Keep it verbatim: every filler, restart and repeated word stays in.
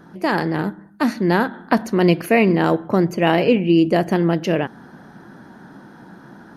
tagħna aħna qatt ma niggvernaw kontra r-rieda tal-maġġoranza.